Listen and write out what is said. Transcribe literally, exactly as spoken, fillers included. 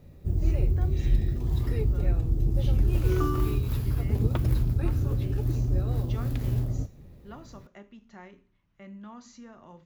네, 축하할게요. 김태성 님 축하드리고요. 축하드리고요. John Lakes, loss of appetite and nausea of